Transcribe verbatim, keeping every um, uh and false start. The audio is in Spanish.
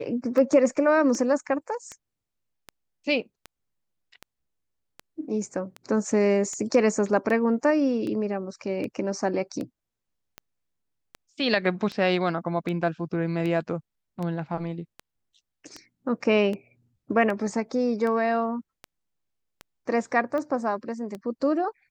Eh, ¿Quieres que lo veamos en las cartas? Sí, Listo. Entonces, si quieres, haz la pregunta y, y miramos qué, qué nos sale aquí. sí, la que puse ahí, bueno, cómo pinta el futuro inmediato o en la familia. Ok. Bueno, pues aquí yo veo tres cartas, pasado, presente y futuro.